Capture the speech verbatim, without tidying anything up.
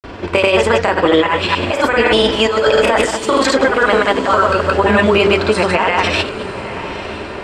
espectacular. Esto fue nítido, está súper complementado con muy bien tu social.